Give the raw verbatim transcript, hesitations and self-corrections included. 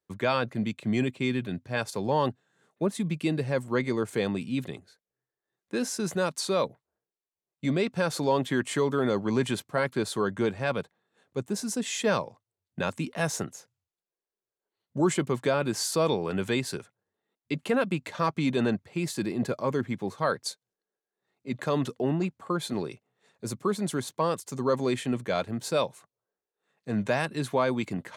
of God can be communicated and passed along once you begin to have regular family evenings. This is not so. You may pass along to your children a religious practice or a good habit, but this is a shell, not the essence. Worship of God is subtle and evasive. It cannot be copied and then pasted into other people's hearts. It comes only personally, as a person's response to the revelation of God Himself. And that is why we can